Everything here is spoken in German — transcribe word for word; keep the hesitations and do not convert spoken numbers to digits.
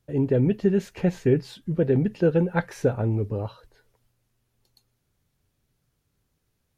In der Mitte des Kessels über der mittleren Achse angebracht.